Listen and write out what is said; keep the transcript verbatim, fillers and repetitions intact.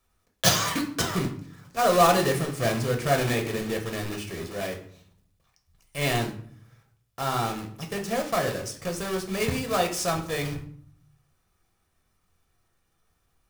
Got a lot of different friends who are trying to make it in different industries, right? And um, like they're terrified of this because there was maybe like something